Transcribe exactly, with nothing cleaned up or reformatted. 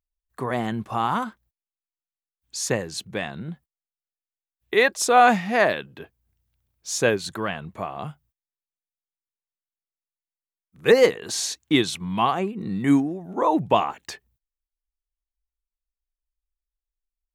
"Grandpa?" says Ben. "It's a head," says Grandpa. "This is my new robot."